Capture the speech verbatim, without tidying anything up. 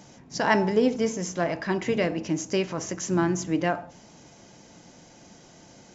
So I believe this is like a country that we can stay for six months without